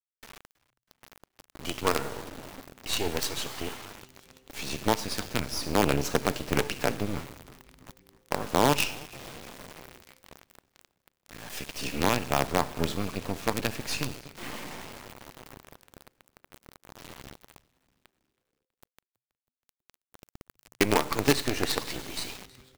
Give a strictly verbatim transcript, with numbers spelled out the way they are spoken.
Dites-moi, si elle va s'en sortir? Physiquement, c'est certain, sinon on ne laisserait pas quitter l'hôpital demain. En revanche, effectivement, elle va avoir besoin de réconfort et d'affection. Et moi, quand est-ce que je sortirai d'ici?